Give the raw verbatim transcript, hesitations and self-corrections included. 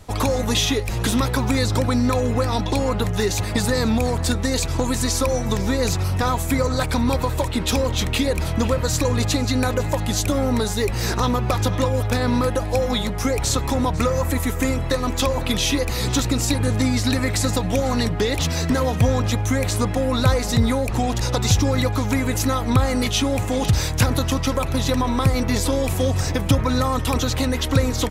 Fuck all this shit, cause my career's going nowhere, I'm bored of this. Is there more to this, or is this all there is? I feel like a motherfucking tortured kid. The weather's slowly changing, now the fucking storm is it. I'm about to blow up and murder all you pricks. So call my bluff if you think that I'm talking shit. Just consider these lyrics as a warning, bitch. Now I warned you pricks, the ball lies in your court. I destroy your career, it's not mine, it's your fault. Time to torture rappers, yeah my mind is awful. If double entendres can explain so